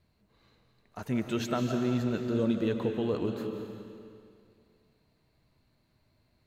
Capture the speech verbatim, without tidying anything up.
I think it does stand to reason that there'd only be a couple that would